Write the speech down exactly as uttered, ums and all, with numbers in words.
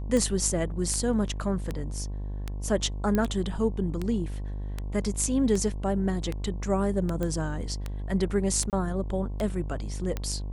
This was said with so much confidence, such unuttered hope and belief, that it seemed as if by magic to dry the mother's eyes and to bring a smile upon everybody's lips.